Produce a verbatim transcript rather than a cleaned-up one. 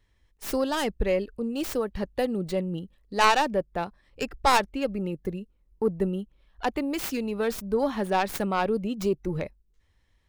ਸੋਲਾਂ ਅਪ੍ਰੈਲ ਉੱਨੀ ਸੌ ਅਠੱਤਰ ਨੂੰ ਜਨਮੀ ਲਾਰਾ ਦੱਤਾ ਇੱਕ ਭਾਰਤੀ ਅਭਿਨੇਤਰੀ, ਉੱਦਮੀ ਅਤੇ ਮਿਸ ਯੂਨੀਵਰਸ ਦੋ ਹਜ਼ਾਰ ਸਮਾਰੋਹ ਦੀ ਜੇਤੂ ਹੈ।